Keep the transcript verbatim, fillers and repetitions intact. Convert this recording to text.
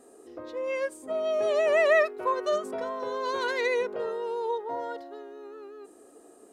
She seeked for the sky blue water.